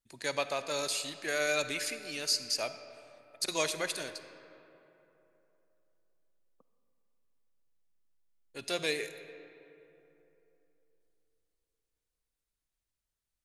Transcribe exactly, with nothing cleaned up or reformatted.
Porque a batata chip é bem fininha assim, sabe? Você gosta bastante. Eu também.